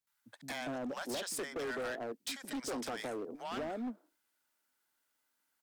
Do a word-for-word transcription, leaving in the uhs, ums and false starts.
And um, let's, let's just say there are two things I'll tell you. One, One